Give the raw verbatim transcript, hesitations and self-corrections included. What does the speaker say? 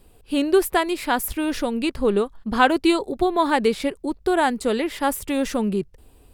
হিন্দুস্তানি শাস্ত্রীয় সঙ্গীত হল ভারতীয় উপমহাদেশের উত্তরাঞ্চলের শাস্ত্রীয় সঙ্গীত।